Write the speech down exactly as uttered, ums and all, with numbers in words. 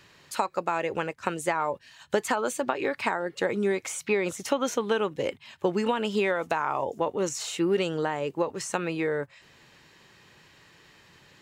talk about it when it comes out. But tell us about your character and your experience. You told us a little bit, but we want to hear about what was shooting like. What was some of your